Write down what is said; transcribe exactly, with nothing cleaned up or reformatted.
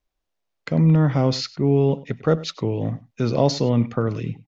Cumnor House School, a prep school, is also in Purley.